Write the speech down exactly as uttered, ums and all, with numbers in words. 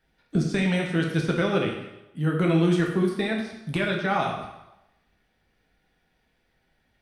The same answer is disability. You're going to lose your food stamps? Get a job.